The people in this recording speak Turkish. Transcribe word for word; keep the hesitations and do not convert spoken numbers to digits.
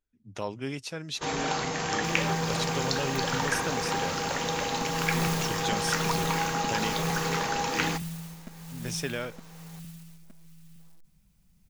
dalga geçermiş gibi açıklamalar yapılması da mesela çok can sıkıcı. Hani mesela